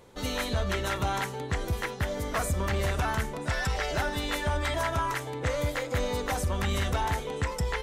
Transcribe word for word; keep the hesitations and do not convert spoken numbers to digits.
Dina binava, pass mommy eba. La vida binava, eh eh eh, pass mommy eba.